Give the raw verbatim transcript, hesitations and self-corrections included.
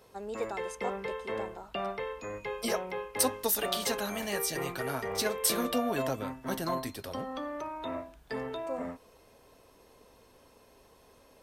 見てたんですかって聞いたんだ。いや、ちょっとそれ聞いちゃダメなやつじゃねえかな。違う、違うと思うよ多分。相手なんて言ってたの？